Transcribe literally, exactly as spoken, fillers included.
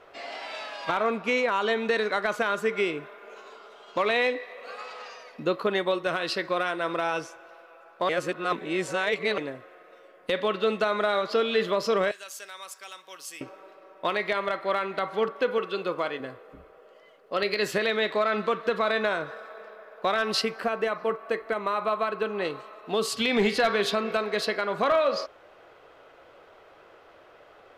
কারণ কি? আলেমদের কাছে আছে কি বলেন? দুঃখ নিয়ে বলতে হয় সে কোরআন আমরা আজ এ পর্যন্ত আমরা চল্লিশ বছর হয়ে যাচ্ছে নামাজ কালাম পড়ছি, অনেকে আমরা কোরআনটা পড়তে পর্যন্ত পারি না। অনেকের ছেলে মেয়ে কোরআন পড়তে পারে না। কোরআন শিক্ষা দেয়া প্রত্যেকটা মা বাবার জন্য মুসলিম হিসাবে সন্তানকে শেখানো ফরজ।